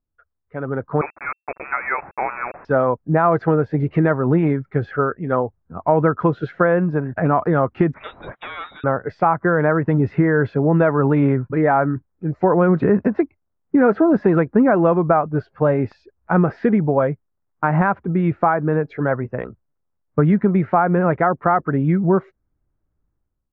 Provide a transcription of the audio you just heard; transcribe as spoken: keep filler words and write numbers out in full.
kind of in a coin. So now it's one of those things you can never leave because her, you know, all their closest friends and, and all, you know, kids, our soccer and everything is here. So we'll never leave. But yeah, I'm in Fort Wayne, which is, it's a, you know, it's one of those things, like, the thing I love about this place, I'm a city boy. I have to be five minutes from everything. But you can be five minutes, like our property, you we're